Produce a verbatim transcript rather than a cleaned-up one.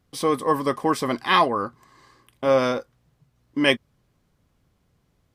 so it's over the course of an hour, uh, make